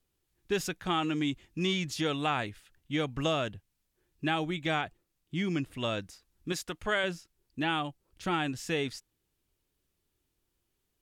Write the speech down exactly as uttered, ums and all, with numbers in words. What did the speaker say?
This economy needs your life, your blood. Now we got human floods. Mister Prez now trying to save